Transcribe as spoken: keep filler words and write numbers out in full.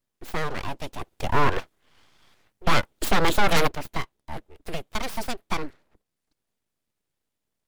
food-etiketti on. Ja Suomen suurlähetystö Twitterissä sitten